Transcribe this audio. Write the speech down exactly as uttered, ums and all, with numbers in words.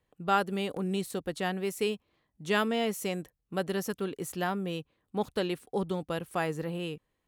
بعد میں انیس سو پچانوے سے جامعہ سندھ مدرسۃ الاسلام میں مختلف عہدوں پر فائز رہے ۔